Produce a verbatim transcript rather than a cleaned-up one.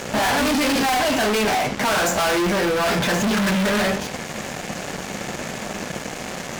I mean, if I heard something like, kind of story, so it will be more interesting.